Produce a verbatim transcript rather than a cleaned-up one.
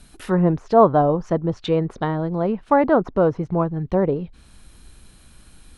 For him still, though, said Miss Jane smilingly, for I don't suppose he's more than thirty.